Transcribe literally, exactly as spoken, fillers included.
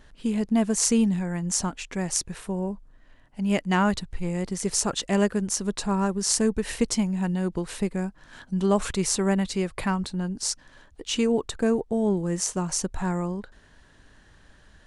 He had never seen her in such dress before, and yet now it appeared as if such elegance of attire was so befitting her noble figure and lofty serenity of countenance that she ought to go always thus apparelled.